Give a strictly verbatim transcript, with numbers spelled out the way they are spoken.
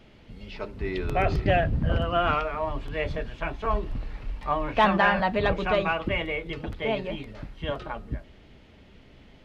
Chanter. Euh... Parce que euh, voilà, on faisait cette chanson, on chambardait les, les bouteilles vides sur la table.